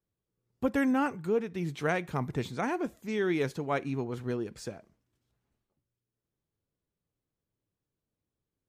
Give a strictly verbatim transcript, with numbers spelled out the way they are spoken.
But they're not good at these drag competitions. I have a theory as to why Eva was really upset.